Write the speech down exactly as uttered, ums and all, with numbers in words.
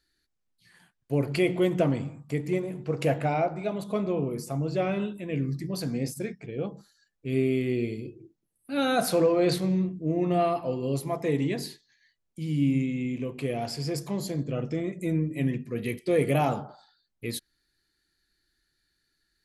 ¿Por qué? Cuéntame, ¿qué tiene? Porque acá, digamos, cuando estamos ya en, en el último semestre, creo, eh, ah, solo ves un- una o dos materias y lo que haces es concentrarte en, en el proyecto de grado.